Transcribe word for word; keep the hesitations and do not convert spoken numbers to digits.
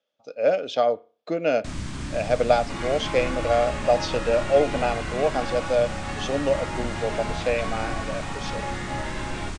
Hè, zou kunnen uh, hebben laten doorschemeren dat ze de overname door gaan zetten zonder approval van de C M A en de F T C.